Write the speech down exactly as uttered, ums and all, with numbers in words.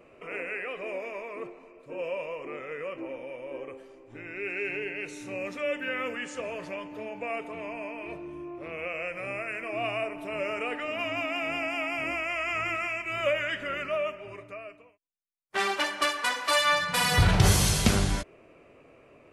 Et songe bien, oui, songe en combattant un œil noir te regarde et que l'amour t'attend.